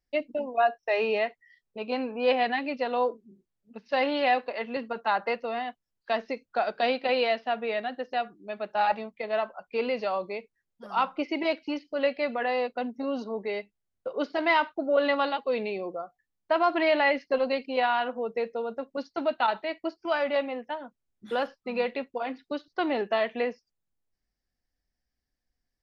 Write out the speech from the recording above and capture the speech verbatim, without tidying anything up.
ये तो बात सही है। लेकिन ये है ना कि चलो सही है, एटलीस्ट बताते तो हैं। कैसे कहीं कहीं ऐसा भी है ना, जैसे आप मैं बता रही हूँ कि अगर आप अकेले जाओगे तो हाँ। आप किसी भी एक चीज को लेके बड़े कंफ्यूज होगे, तो उस समय आपको बोलने वाला कोई नहीं होगा। तब आप रियलाइज करोगे कि यार होते तो मतलब कुछ तो बताते, कुछ तो आइडिया मिलता, प्लस निगेटिव पॉइंट्स कुछ तो मिलता एटलीस्ट।